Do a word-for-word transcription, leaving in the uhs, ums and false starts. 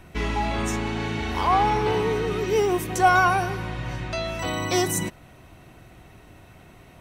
All you've done, it's